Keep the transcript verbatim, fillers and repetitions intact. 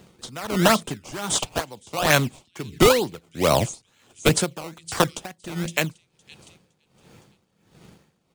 It's not enough to just have a plan to build wealth. It's about protecting and